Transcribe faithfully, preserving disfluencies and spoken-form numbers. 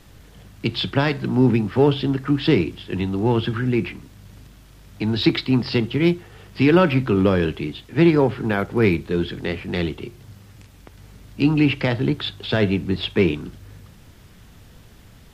It supplied the moving force in the Crusades and in the wars of religion. In the sixteenth century, theological loyalties very often outweighed those of nationality. English Catholics sided with Spain.